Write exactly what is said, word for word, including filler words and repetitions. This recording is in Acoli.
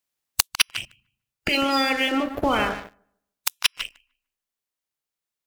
Pi ngoro remo kwar.